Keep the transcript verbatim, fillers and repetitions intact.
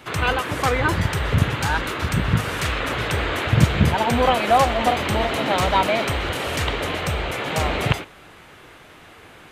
Akala ko parehas. Ha? Akala ko murang ilong, murang murang sa dami.